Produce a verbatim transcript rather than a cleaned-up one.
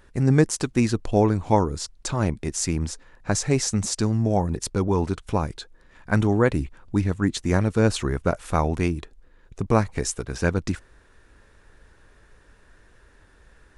In the midst of these appalling horrors, time, it seems, has hastened still more in its bewildered flight, and already we have reached the anniversary of that foul deed, the blackest that has ever defiled